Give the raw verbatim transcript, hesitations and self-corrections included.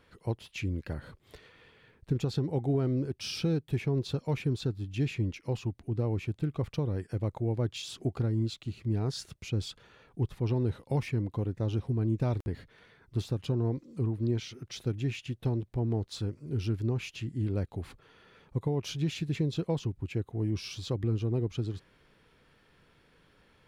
odcinkach. Tymczasem ogółem trzy tysiące osiemset dziesięć osób udało się tylko wczoraj ewakuować z ukraińskich miast przez utworzonych osiem korytarzy humanitarnych. Dostarczono również czterdzieści ton pomocy, żywności i leków. Około trzydzieści tysięcy osób uciekło już z oblężonego przez